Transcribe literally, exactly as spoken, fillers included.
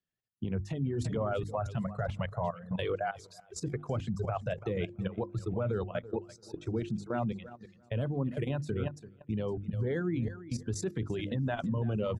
You know, ten years ago, I was the last time I crashed my car, and they would ask specific questions about that day. You know, what was the weather like? What was the situation surrounding it? And everyone could answer, you know, very specifically in that moment of,